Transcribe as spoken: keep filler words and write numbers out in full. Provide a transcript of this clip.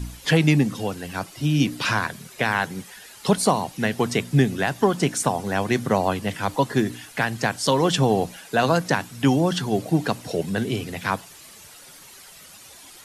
เทรนนีหนึ่งคนนะครับที่ผ่านการทดสอบในโปรเจกต์หนึ่งและโปรเจกต์สองแล้วเรียบร้อยนะครับก็คือการจัดโซโล่โชว์แล้วก็จัดดูโอโชว์คู่กับผมนั่นเองนะครับ